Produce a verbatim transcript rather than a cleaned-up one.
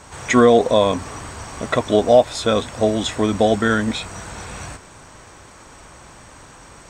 drill uh, a couple of office holes for the ball bearings.